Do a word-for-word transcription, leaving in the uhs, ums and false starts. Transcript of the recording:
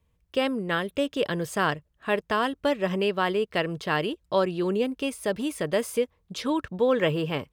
केम्नाल्टे के अनुसार हड़ताल पर रहने वाले कर्मचारी और यूनियन के सभी सदस्य झूठ बोल रहे हैं।